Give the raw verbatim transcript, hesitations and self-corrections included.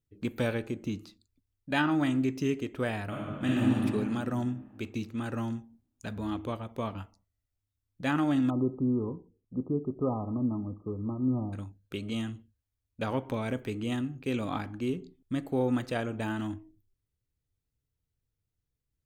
gi peke ki tic. Dano weng gitye ki twero me nongo col marom pi tic marom labongo apokapoka. Dano weng ma gitiyo gitye ki twero me nongo col ma myero pi gin dok opore pi gin ki luotgi me kwo macalo dano.